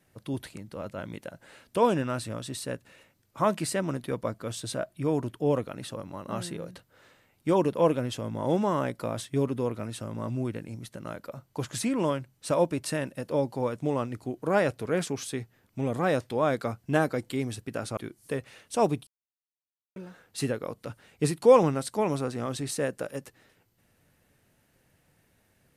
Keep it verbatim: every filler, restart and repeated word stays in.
tutkintoa tai mitään. Toinen asia on siis se, että hankki semmoinen työpaikka, jossa sä joudut organisoimaan mm. asioita. Joudut organisoimaan omaa aikaasi, joudut organisoimaan muiden ihmisten aikaa. Koska silloin sä opit sen, että ok, että mulla on niinku rajattu resurssi, mulla on rajattu aika, nämä kaikki ihmiset pitää saada te- Sä opit Kyllä. sitä kautta. Ja sitten kolmas, kolmas asia on siis se, että et